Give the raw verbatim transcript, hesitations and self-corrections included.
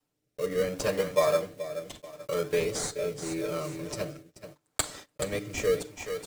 or your intended bottom, bottom, bottom, or the base of the um, antenna, and making sure it's sure it's